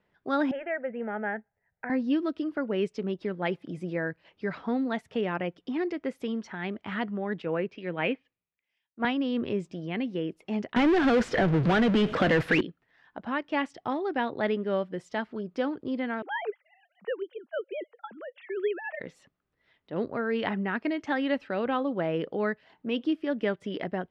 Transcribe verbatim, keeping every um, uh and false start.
Well, hey there, busy mama. Are you looking for ways to make your life easier, your home less chaotic, and at the same time add more joy to your life? My name is Deanna Yates, and I'm the host of Wannabe Clutter Free, a podcast all about letting go of the stuff we don't need in our life so we can focus on what truly matters. Don't worry, I'm not going to tell you to throw it all away or make you feel guilty about